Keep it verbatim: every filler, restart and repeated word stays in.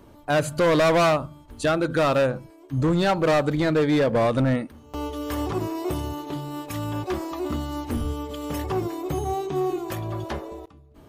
इस तो इलावा चंद घर दूइयां बरादरियां दे भी आबाद ने।